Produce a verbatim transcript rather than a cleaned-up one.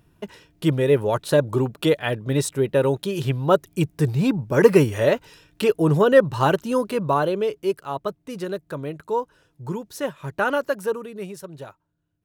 कि मेरे WhatsApp group के एडमिनिस्ट्रेटरों की हिम्मत इतनी बढ़ गई है कि उन्होंने भारतीयों के बारे में एक आपत्तिजनक कमेंट को ग्रुप से हटाना तक ज़रूरी नहीं समझा।